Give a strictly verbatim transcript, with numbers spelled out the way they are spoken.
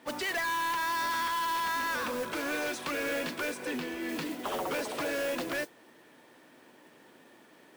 Put it out. My best friend, bestie, best friend, best